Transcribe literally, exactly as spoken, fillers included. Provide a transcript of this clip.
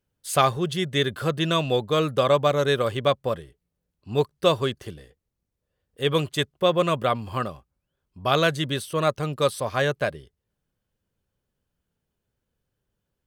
ସାହୁଜୀ ଦୀର୍ଘ ଦିନ ମୋଗଲ ଦରବାରରେ ରହିବା ପରେ ମୁକ୍ତ ହୋଇଥିଲେ ଏବଂ ଚିତ୍ପବନ ବ୍ରାହ୍ମଣ ବାଲାଜୀ ବିଶ୍ୱନାଥଙ୍କ ସହାୟତାରେ